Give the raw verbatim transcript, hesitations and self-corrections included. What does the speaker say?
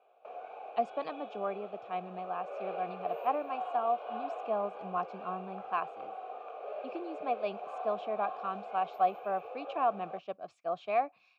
I spent a majority of the time in my last year learning how to better myself, new skills, and watching online classes. You can use my link skillshare dot com slash life for a free trial membership of Skillshare,